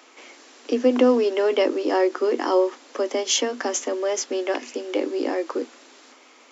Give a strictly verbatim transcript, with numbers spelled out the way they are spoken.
Even though we know that we are good, our potential customers may not think that we are good.